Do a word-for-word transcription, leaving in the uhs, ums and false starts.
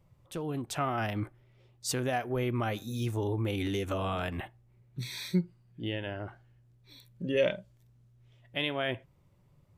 in time, so that way my evil may live on. You know. Yeah. Anyway,